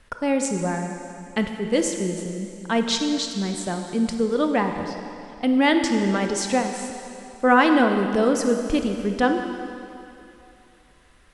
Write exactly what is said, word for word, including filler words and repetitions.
Claire's you are, and for this reason I changed myself into the little rabbit, and ran to you in my distress, for I know that those who have pity for dumb